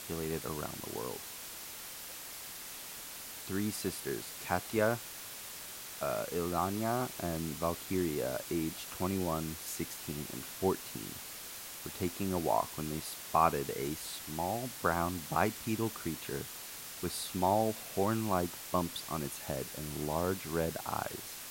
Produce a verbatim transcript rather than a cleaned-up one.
circulated around the world. Three sisters, Katya, uh, Ilanya, and Valkyria, aged twenty-one, sixteen, and fourteen, were taking a walk when they spotted a small brown bipedal creature with small horn-like bumps on its head and large red eyes.